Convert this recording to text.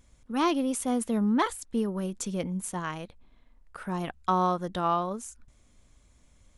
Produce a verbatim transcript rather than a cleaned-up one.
Raggedy says there must be a way to get inside, cried all the dolls.